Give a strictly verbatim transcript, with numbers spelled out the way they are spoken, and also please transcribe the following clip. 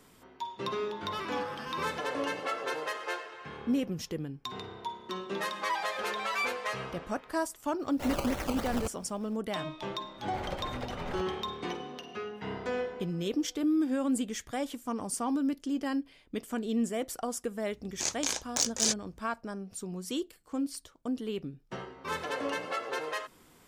Nebenstimmen. Der Podcast von und mit Mitgliedern des Ensemble Modern. In Nebenstimmen hören Sie Gespräche von Ensemblemitgliedern mit von ihnen selbst ausgewählten Gesprächspartnerinnen und Partnern zu Musik, Kunst und Leben.